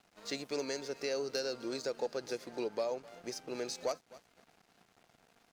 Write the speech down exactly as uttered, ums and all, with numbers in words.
chegue pelo menos até a rodada dois da Copa Desafio Global, vença pelo menos quatro